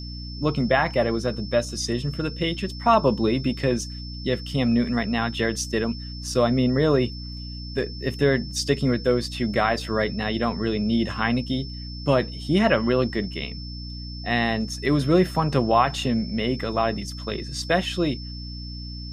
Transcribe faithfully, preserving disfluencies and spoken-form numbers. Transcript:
looking back at it, was that the best decision for the Patriots? Probably, because you have Cam Newton right now, Jarrett Stidham. So, I mean, really, the, if they're sticking with those two guys for right now, you don't really need Heinicke. But he had a really good game. And it was really fun to watch him make a lot of these plays, especially